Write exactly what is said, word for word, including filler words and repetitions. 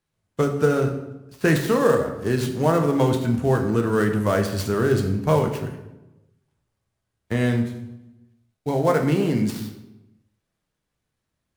But the thesaurus is one of the most important literary devices there is in poetry. And, well, what it means